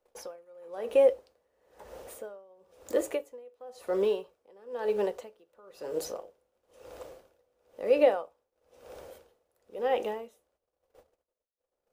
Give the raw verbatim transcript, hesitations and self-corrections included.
so I really like it. So this gets an A plus for me, and I'm not even a techie person, so there you go. Good night, guys.